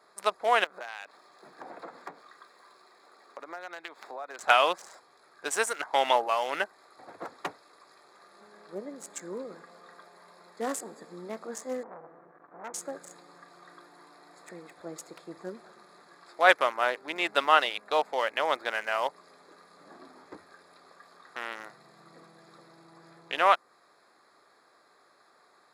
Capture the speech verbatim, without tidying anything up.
What's the point of that? What am I gonna do, flood his house? This isn't Home Alone. Women's jewelry. Dozens of necklaces, bracelets. Strange place to keep them. Swipe them. I, we need the money. Go for it. No one's gonna know. Hmm. You know what?